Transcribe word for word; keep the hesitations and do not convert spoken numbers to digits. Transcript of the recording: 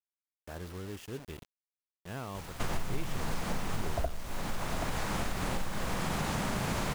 That is where they should be. Now, but the location is